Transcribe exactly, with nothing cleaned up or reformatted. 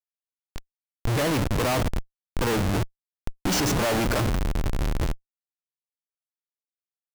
Гарик, брат Робби и сестра Вика.